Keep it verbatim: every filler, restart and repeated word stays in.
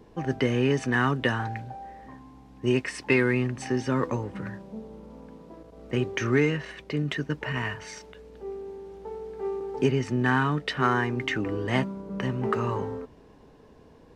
The day is now done. The experiences are over. They drift into the past. It is now time to let them go.